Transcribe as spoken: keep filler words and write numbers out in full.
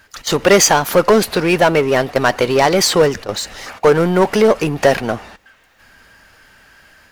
Su presa fue construida mediante materiales sueltos, con un núcleo interno.